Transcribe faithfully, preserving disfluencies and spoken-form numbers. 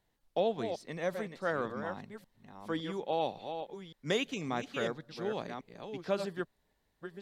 always in every prayer of mine, for you all, making my prayer with joy because of your